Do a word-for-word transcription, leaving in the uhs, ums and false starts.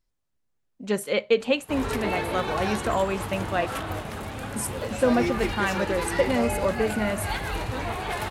just it, it takes things to the next level. I used to always think like so much of the time, whether it's fitness or business,